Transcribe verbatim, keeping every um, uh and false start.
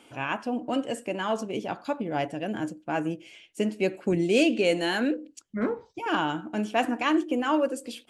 Beratung und ist genauso wie ich auch Copywriterin, also quasi sind wir Kolleginnen. Hm? Ja, und ich weiß noch gar nicht genau, wo das Gespräch